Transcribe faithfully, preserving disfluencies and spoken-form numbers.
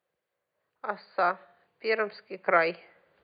оса пермский край